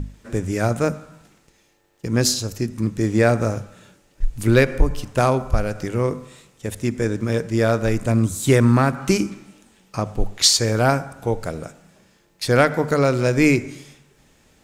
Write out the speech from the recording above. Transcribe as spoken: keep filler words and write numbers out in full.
πεδιάδα και μέσα σε αυτή την πεδιάδα βλέπω, κοιτάω, παρατηρώ και αυτή η πεδιάδα ήταν γεμάτη από ξερά κόκαλα. Ξερά κόκαλα δηλαδή